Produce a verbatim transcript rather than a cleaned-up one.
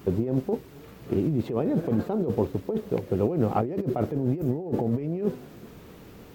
tiempo y se van actualizando, por supuesto, pero bueno, había que partir un día un nuevo convenio